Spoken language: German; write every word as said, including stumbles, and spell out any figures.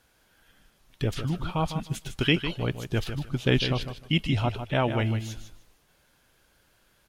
Der Flughafen ist Drehkreuz der Fluggesellschaft Etihad Airways.